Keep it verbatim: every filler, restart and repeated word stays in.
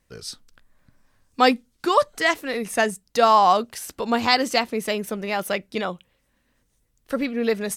is. My gut definitely says dogs, but my head is definitely saying something else. Like, you know, for people who live in a